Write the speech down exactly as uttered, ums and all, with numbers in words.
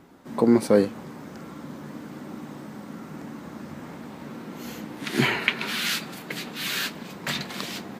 ¿Cómo soy?